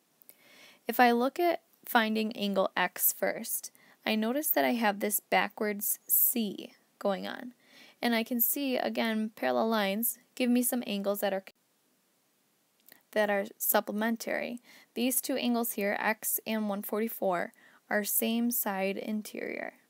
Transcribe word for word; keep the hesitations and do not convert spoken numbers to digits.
If I look at finding angle x first, I notice that I have this backwards C going on. And I can see, again, parallel lines give me some angles that are that are supplementary. These two angles here, x and one forty-four, are same side interior.